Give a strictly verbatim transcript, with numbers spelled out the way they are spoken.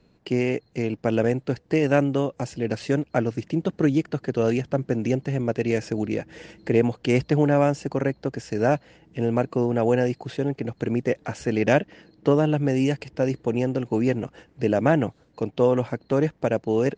que el Parlamento esté dando aceleración a los distintos proyectos que todavía están pendientes en materia de seguridad. Creemos que este es un avance correcto que se da en el marco de una buena discusión en que nos permite acelerar todas las medidas que está disponiendo el gobierno de la mano con todos los actores para poder